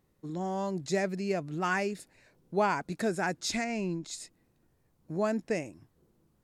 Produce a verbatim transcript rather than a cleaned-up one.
longevity of life. Why? Because I changed one thing.